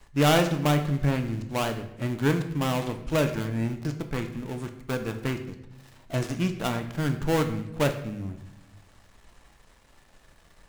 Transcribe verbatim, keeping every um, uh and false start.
The eyes of my companions lighted, and grim smiles of pleasure and anticipation overspread their faces, as each eye turned toward me questioningly.